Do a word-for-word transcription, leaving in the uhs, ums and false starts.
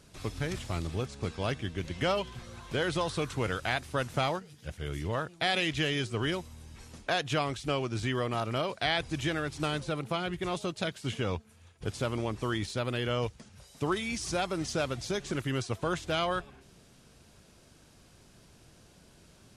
page, find the Blitz, click like, you're good to go. There's also Twitter, at Fred Fowler, F A O U R, at A J is the real, at Jon Snow with a zero, not an O, at Degenerates nine seven five. You can also text the show at seven one three, seven eight zero, three seven seven six. And if you missed the first hour,